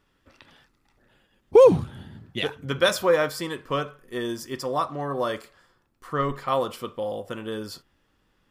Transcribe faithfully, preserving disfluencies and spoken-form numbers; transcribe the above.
Woo! Yeah. The, the best way I've seen it put is it's a lot more like pro college football than it is